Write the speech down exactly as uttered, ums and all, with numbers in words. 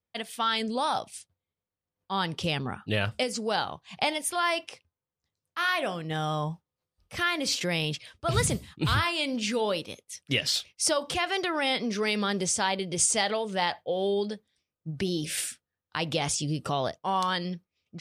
to find love on camera yeah. as well. And it's like, I don't know, kind of strange. But listen, I enjoyed it. Yes. So Kevin Durant and Draymond decided to settle that old beef, I guess you could call it, on